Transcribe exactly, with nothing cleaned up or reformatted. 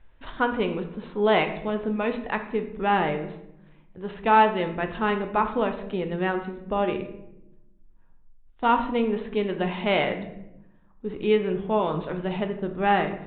hunting was to select one of the most active braves and disguise him by tying a buffalo skin around his body, fastening the skin of the head with ears and horns over the head of the brave.